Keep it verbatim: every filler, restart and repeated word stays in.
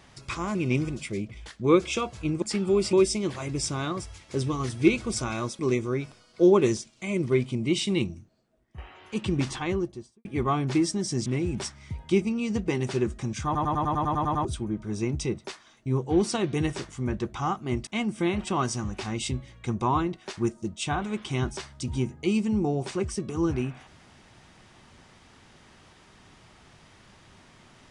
parking and inventory, workshop, invoice, invoicing and labour sales, as well as vehicle sales, delivery, orders and reconditioning. It can be tailored to suit your own business's needs, giving you the benefit of control which will be presented. You will also benefit from a department and franchise allocation combined with the chart of accounts to give even more flexibility